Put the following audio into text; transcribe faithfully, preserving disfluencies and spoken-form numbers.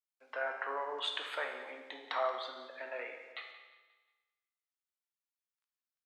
that rose to fame in two thousand eight.